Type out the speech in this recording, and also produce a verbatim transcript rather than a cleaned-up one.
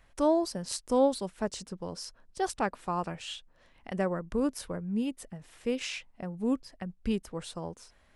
stalls and stalls of vegetables, just like Father's, and there were booths where meat and fish and wood and peat were sold.